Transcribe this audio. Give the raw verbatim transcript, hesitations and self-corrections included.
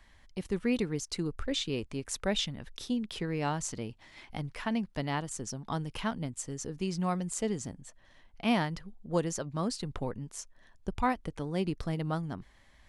If the reader is to appreciate the expression of keen curiosity and cunning fanaticism on the countenances of these Norman citizens, and, what is of most importance, the part that the lady played among them,